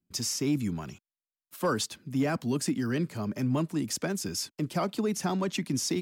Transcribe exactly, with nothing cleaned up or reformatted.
to save you money. First, the app looks at your income and monthly expenses and calculates how much you can save